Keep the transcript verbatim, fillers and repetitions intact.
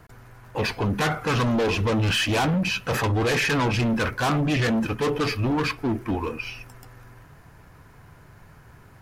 Els contactes amb els venecians afavoreixen els intercanvis entre totes dues cultures.